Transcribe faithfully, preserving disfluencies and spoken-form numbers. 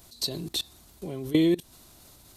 when viewed